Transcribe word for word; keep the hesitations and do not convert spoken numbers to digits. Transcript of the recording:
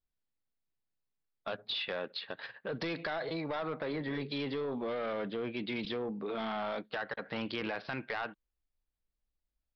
अच्छा अच्छा। तो एक का एक बात बताइए, जो है कि ये जो अ, जो है कि जी जो अ, क्या कहते हैं कि लहसुन प्याज